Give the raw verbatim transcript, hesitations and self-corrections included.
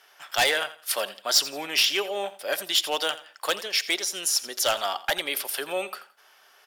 Reihe von Masamune Shirow veröffentlicht wurde, konnte spätestens mit seiner Anime-Verfilmung